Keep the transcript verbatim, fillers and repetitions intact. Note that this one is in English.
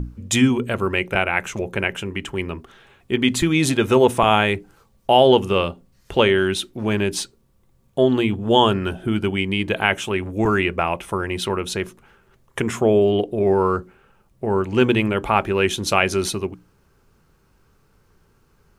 do ever make that actual connection between them. It'd be too easy to vilify all of the players when it's only one who that we need to actually worry about for any sort of safe control or or limiting their population sizes so that we